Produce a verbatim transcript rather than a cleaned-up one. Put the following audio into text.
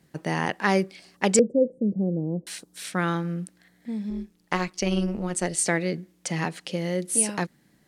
that. I I did take some time off from mm-hmm. acting once I started to have kids. Yeah. I